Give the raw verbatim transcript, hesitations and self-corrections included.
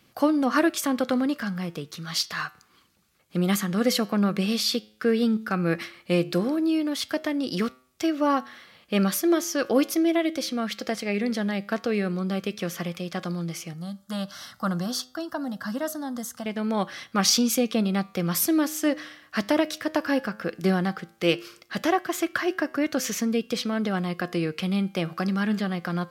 今野春樹さんとともに考えていきました。皆さんどうでしょう。このベーシックインカム、えー、導入の仕方によってはえー、ますます追い詰められてしまう人たちがいるんじゃないかという問題提起をされていたと思うんですよね。で、このベーシックインカムに限らずなんですけれども、まあ、新政権になってますます働き方改革ではなくて働かせ改革へと進んでいってしまうんではないかという懸念点他にもあるんじゃないかな